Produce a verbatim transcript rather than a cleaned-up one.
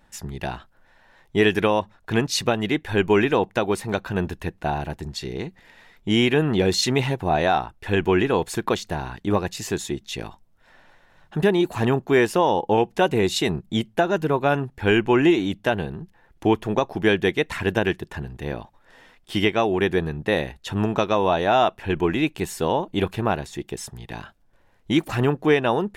있습니다. 예를 들어 그는 집안일이 별 볼 일 없다고 생각하는 듯했다라든지 이 일은 열심히 해봐야 별 볼 일 없을 것이다 이와 같이 쓸 수 있죠. 한편 이 관용구에서 없다 대신 있다가 들어간 별 볼 일 있다는 보통과 구별되게 다르다를 뜻하는데요. 기계가 오래됐는데 전문가가 와야 별 볼 일 있겠어 이렇게 말할 수 있겠습니다. 이 관용구에 나온